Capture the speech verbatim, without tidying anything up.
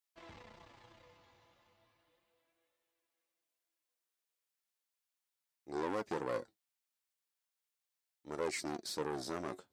Глава первая. Мрачный сырой замок